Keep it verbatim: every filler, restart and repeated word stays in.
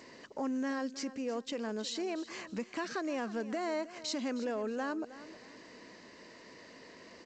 עונה על ציפיות של אנשים, וכך אני אוודא שהם לעולם